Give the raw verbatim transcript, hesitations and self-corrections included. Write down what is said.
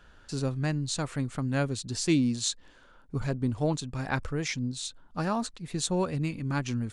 of men suffering from nervous disease who had been haunted by apparitions, I asked if he saw any imaginary